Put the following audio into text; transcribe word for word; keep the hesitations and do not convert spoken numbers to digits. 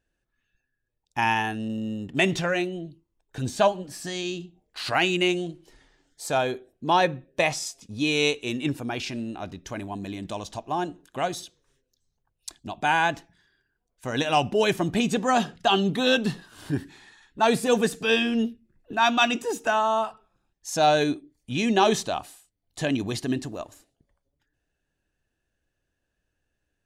and mentoring, consultancy, training. So my best year in information, I did twenty-one million dollars top line, gross. Not bad. For a little old boy from Peterborough, done good. No silver spoon, no money to start. So you know stuff. Turn your wisdom into wealth.